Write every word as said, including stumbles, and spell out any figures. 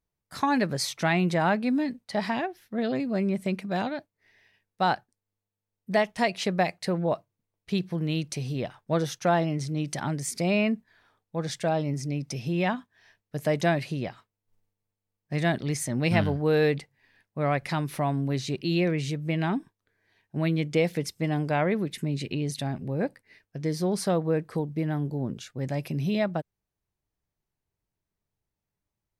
kind of a strange argument to have, really, when you think about it. But that takes you back to what people need to hear, what Australians need to understand, what Australians need to hear, but they don't hear. They don't listen. We have mm. a word where I come from where your ear is your binang, and when you're deaf it's binangari, which means your ears don't work. But there's also a word called binangunj where they can hear but